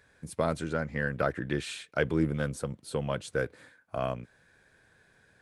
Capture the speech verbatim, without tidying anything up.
sponsors on here, and Doctor Dish, I believe in them some so much that um,